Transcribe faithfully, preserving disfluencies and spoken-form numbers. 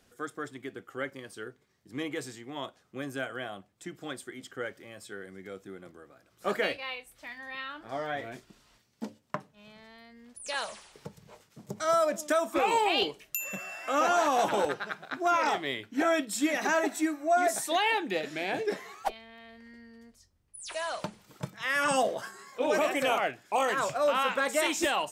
First person to get the correct answer, as many guesses as you want, wins that round. Two points for each correct answer, and we go through a number of items. Okay, okay guys, turn around. All right. All right. And go. Oh, it's tofu! Hey. Oh! Wow! Me. You're a G. How did you what? You slammed it, man. And go. Ow! Oh, coconut. Orange. Ow. Oh, it's Ow. a baguette. Seashells.